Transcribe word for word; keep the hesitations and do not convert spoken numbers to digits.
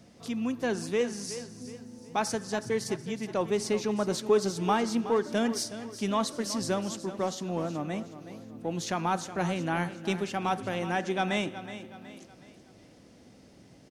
que muitas vezes passa desapercebido e talvez seja uma das coisas mais importantes que nós precisamos para o próximo ano, amém? Fomos chamados para reinar. Quem foi chamado para reinar, diga amém.